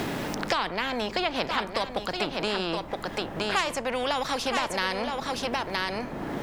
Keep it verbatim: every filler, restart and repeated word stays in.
ก่อนหน้านี้ก็ยังเห็นทำตัวปกติดีใครจะไปรู้เราว่าเขาคิดแบบนั้นเราว่าเขาคิดแบบนั้น